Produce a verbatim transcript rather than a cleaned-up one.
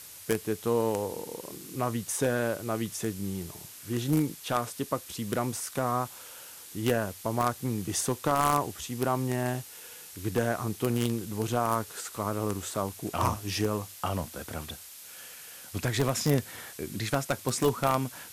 Opět je to na více, na více dní. No. V jižní části pak Příbramská je památník Vysoká u Příbramě, kde Antonín Dvořák skládal Rusálku a ano, žil. Ano, to je pravda. No takže vlastně, když vás tak poslouchám,